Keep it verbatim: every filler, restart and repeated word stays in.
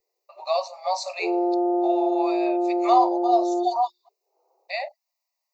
ابو جواز المصري وفي دماغه بقى صوره ايه